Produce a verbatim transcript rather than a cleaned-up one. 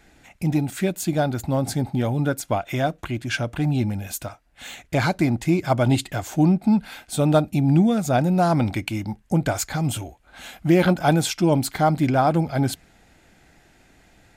In den vierzigern des neunzehnten Jahrhunderts war er britischer Premierminister. Er hat den Tee aber nicht erfunden, sondern ihm nur seinen Namen gegeben. Und das kam so. Während eines Sturms kam die Ladung eines